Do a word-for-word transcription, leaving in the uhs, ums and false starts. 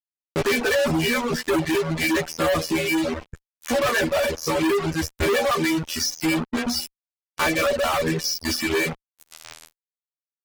Tem três livros que eu digo que são assim, fundamentais. São livros extremamente simples, agradáveis de se ler.